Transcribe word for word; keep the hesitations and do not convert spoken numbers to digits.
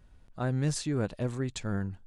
I miss you at every turn.